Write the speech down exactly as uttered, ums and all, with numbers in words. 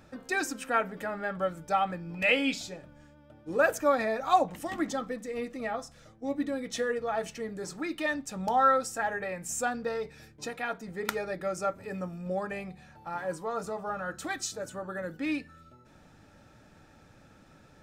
Do subscribe to become a member of the Domination. Let's go ahead. Oh, before we jump into anything else, we'll be doing a charity live stream this weekend, tomorrow, Saturday, and Sunday. Check out the video that goes up in the morning, uh, as well as over on our Twitch. That's where we're going to be.